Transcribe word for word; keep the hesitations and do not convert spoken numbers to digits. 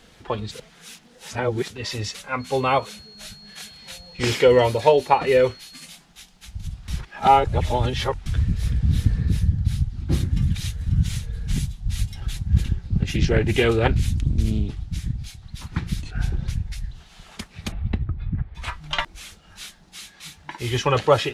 points now. This is ample now. You just go around the whole patio. I got one shot. And she's ready to go then. Mm. You just want to brush it